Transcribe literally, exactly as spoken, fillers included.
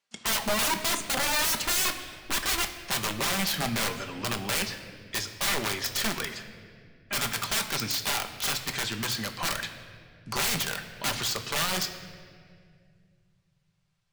At breakfast, but I lost track. What kind of... For the ones who know that a little late is always too late, and that the clock doesn't stop just because you're missing a part, Grainger offers supplies